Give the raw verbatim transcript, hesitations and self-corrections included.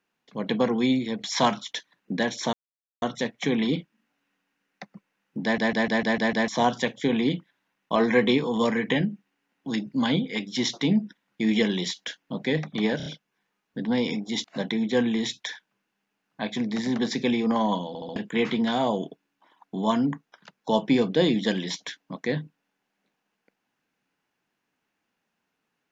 whatever we have searched, that search actually that that that that, that, that search actually already overwritten with my existing user list. Okay, here with my exist that user list, actually this is basically, you know, creating a one copy of the user list. Okay,